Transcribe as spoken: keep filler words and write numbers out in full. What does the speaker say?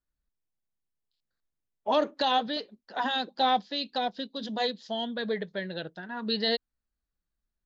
और काफी, हाँ काफी काफी कुछ भाई फॉर्म पे भी डिपेंड करता है ना, अभी जैसे